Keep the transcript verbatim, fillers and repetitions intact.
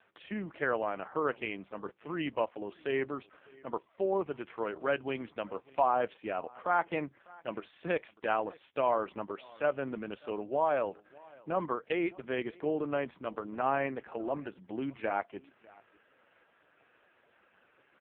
two, Carolina Hurricanes. Number three, Buffalo Sabres. Number four, the Detroit Red Wings. Number five, Seattle Kraken. Number six, Dallas Stars. Number seven, the Minnesota Wild. Number eight, the Vegas Golden Knights. Number nine, the Columbus Blue Jackets.